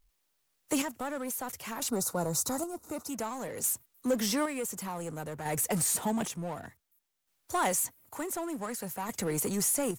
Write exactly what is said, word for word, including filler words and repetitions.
They have buttery soft cashmere sweaters starting at fifty dollars, luxurious Italian leather bags, and so much more. Plus, Quince only works with factories that use safe,